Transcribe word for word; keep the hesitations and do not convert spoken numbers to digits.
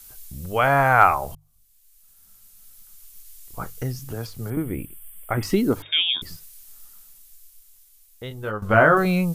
Wow. What is this movie? I see the face. In their varying